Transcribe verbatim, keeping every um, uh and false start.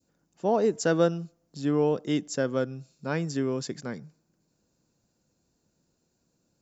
four eight seven zero eight seven nine zero six nine